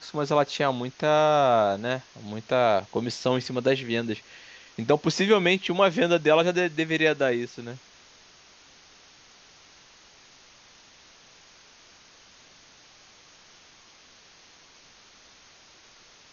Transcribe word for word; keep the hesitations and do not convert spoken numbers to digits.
mas ela tinha muita, né, muita comissão em cima das vendas. Então, possivelmente, uma venda dela já de- deveria dar isso, né?